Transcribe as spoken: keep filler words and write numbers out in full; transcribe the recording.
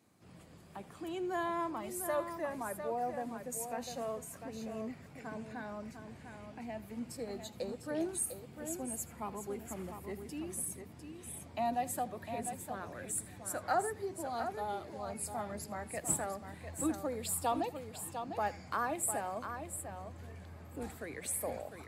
I clean them, I, I soak them, them I, I boil them, them with a special, with cleaning, special compound. compound. I have vintage, I have aprons. vintage aprons. This one is probably one is from, probably the fifties. from the fifties. And I sell bouquets, I of, sell flowers. bouquets of flowers. So other people so at the Lawrence Farmers Market sell market food, sell for your stomach, food for your stomach, but I sell, but I sell food for your soul.